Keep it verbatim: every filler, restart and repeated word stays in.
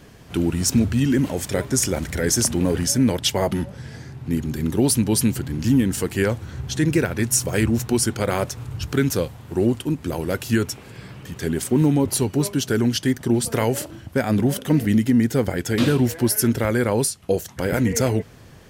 Doris Mobil im Auftrag des Landkreises Donau-Ries in Nordschwaben. Neben den großen Bussen für den Linienverkehr stehen gerade zwei Rufbusse parat, Sprinter, rot und blau lackiert. Die Telefonnummer zur Busbestellung steht groß drauf. Wer anruft, kommt wenige Meter weiter in der Rufbuszentrale raus, oft bei Anita Huck.